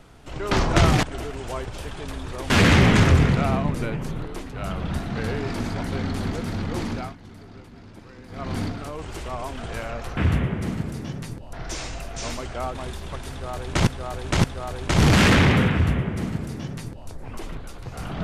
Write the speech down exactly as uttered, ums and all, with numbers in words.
Surely down, you little white chickens, oh down, let's go down. Hey, something, let's go down to the river. I don't know the song yet. Oh my god, my fucking god, I got it, got it, got it.